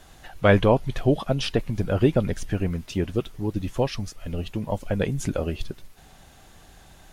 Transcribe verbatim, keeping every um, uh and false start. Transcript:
Weil dort mit hoch ansteckenden Erregern experimentiert wird, wurde die Forschungseinrichtung auf einer Insel errichtet.